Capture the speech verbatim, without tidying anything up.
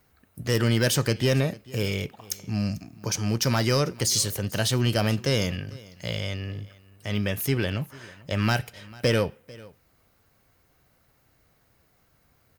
del universo que tiene, eh, pues mucho mayor que si se centrase únicamente en, en, en Invencible, ¿no? En Mark, pero